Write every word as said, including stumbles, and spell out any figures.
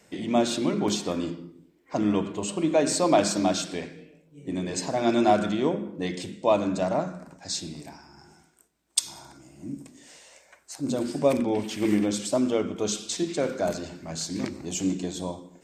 임하심을 보시더니 하늘로부터 소리가 있어 말씀하시되 이는 내 사랑하는 아들이요 내 기뻐하는 자라 하시니라. 아멘. 삼 장 후반부 지금 읽은 십삼 절부터 십칠 절까지 말씀은 예수님께서